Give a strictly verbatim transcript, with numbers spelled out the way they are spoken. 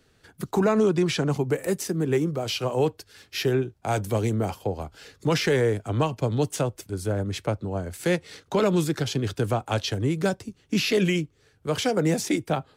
וכולנו יודעים שאנחנו בעצם מלאים בהשראות של הדברים מאחורה. כמו שאמר פעם מוצרט, וזה היה משפט נורא יפה, כל המוזיקה שנכתבה עד שאני הגעתי היא שלי, ועכשיו אני אעשה איתה